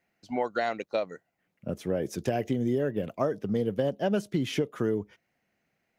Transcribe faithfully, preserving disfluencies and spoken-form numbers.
There's more ground to cover. That's right. So tag team of the year again, Art, the main event, M S P Shook Crew,